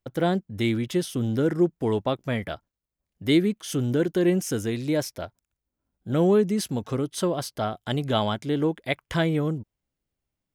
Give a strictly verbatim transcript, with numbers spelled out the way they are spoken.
नवरात्रांत देवीचें सुंदर रूप पळोवपाक मेळटा. देवीक सुंदर तरेन सजयल्ली आसता. णवय दीस मखरोत्सव आसता आनी गांवांतले लोक एकठांय येवन